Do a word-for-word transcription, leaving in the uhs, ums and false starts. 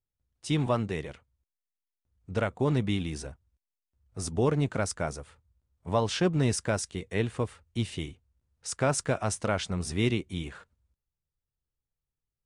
Тим Вандерер. Драконы Бейлиза. Сборник рассказов. Волшебные сказки эльфов и фей. Сказка о страшном звере и их